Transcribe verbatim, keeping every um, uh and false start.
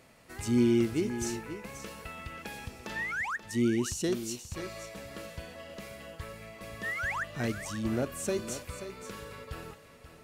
девять, десять, одиннадцать,